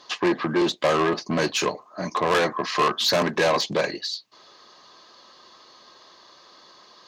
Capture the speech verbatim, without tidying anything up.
to be produced by Ruth Mitchell and choreographer Sammy Dallas Bayes.